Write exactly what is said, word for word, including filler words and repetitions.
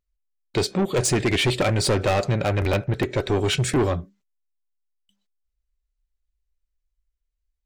Das Buch erzählt die Geschichte eines Soldaten in einem Land mit diktatorischen Führern.